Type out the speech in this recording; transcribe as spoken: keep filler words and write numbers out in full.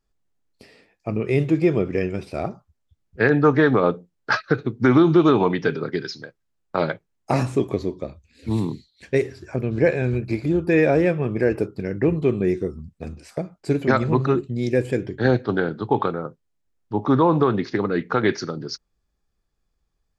あの、エンドゲームは見られました？エンドゲームは部分部分を見てるだけですね。はい。あ、そうか、そうか。うん。え、あの、見ら、あの劇場でアイアンマン見られたっていうのはロンドンの映画館なんですか？それといや、も日本僕、にいらっしゃるとき？えっとね、どこかな。僕、ロンドンに来てまだいっかげつなんです。